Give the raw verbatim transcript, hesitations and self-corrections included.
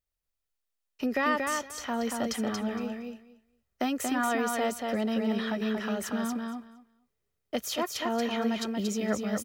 Congrats, Congrats Tally said to Mallory. Mallory. Thanks, Thanks Mallory, Mallory said, said, grinning and hugging Cosmo. Cosmo. It struck Tally how much easier it was